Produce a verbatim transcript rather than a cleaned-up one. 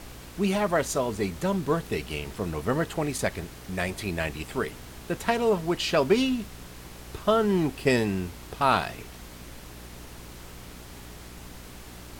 We have ourselves a dumb birthday game from November twenty-second, nineteen ninety-three, the title of which shall be Punkin Pie.